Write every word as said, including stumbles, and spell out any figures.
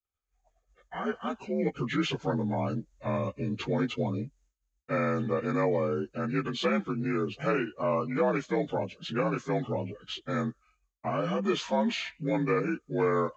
I, I called a producer friend of mine uh, in twenty twenty and uh, in L A, and he had been saying for years, hey, uh, you got any film projects? You got any film projects? And I had this hunch one day where